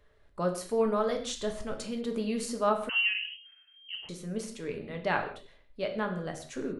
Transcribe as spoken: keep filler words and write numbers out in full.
God's foreknowledge doth not hinder the use of our free will, which is a mystery, no doubt, yet none the less true.